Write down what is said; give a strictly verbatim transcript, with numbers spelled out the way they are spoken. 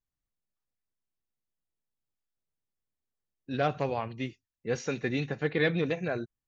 لا طبعا دي. يا اسطى انت دي، انت فاكر يا ابني اللي احنا